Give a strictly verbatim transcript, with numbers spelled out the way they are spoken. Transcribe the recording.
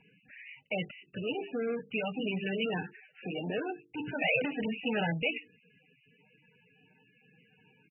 at på den ene side, de offentlige lønninger følger med de private, for det vil sige, at der er vækst.